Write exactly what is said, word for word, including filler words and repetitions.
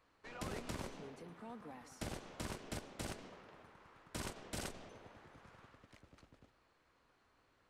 Reloading. Movement in progress.